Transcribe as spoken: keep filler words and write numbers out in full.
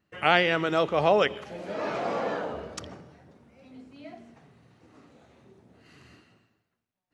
I am an alcoholic.